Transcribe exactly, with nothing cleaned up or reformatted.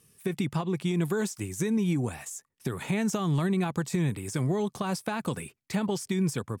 fifty public universities in the U S Through hands-on learning opportunities and world-class faculty, Temple students are prepared